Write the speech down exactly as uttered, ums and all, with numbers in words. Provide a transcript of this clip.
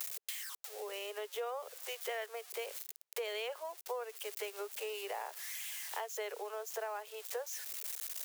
Bueno, yo literalmente te dejo porque tengo que ir a hacer unos trabajitos